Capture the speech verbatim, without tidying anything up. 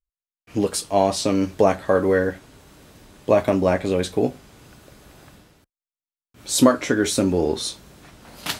Looks awesome. Black hardware. Black on black is always cool. Smart trigger symbols.